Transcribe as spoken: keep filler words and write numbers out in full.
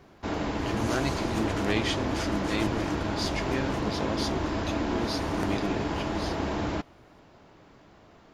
Germanic immigration from neighbouring Austria was also continuous in the Middle Ages.